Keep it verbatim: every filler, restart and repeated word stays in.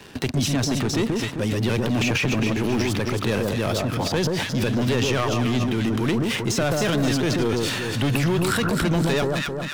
technicien à ses côtés, bah, il va directement chercher dans les bureaux juste à côté à la Fédération française, il va demander à Gérard Juillet de l'épauler, et ça va faire une espèce de, de duo très complémentaire.